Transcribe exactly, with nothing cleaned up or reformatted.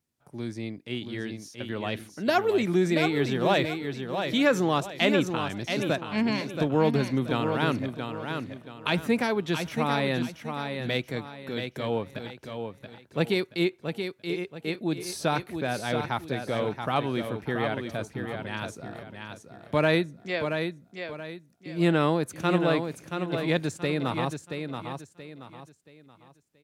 losing eight losing years eight of your years life. Of Not your really life. losing Not eight really years of your life. Eight years of your life. He hasn't lost he any hasn't time. Lost it's just that mm-hmm. the world has moved on around him. Moved on around him. I think I would just try and try and make a good go of that. Go of that. Like it, it, like it, it, it would suck that I would have to go probably for periodic testing from NASA. But I, but I, but I, you know, it's kind of like it's kind of like you had to stay in the hospital. Stay in the hospital.